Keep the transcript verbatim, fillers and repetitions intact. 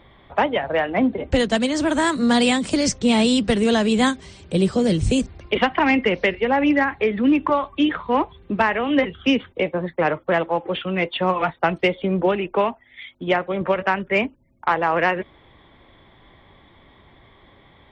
batalla, realmente. Pero también es verdad, María Ángeles, que ahí perdió la vida el hijo del Cid. Exactamente, perdió la vida el único hijo varón del Cid. Entonces, claro, fue algo, pues un hecho bastante simbólico y algo importante a la hora de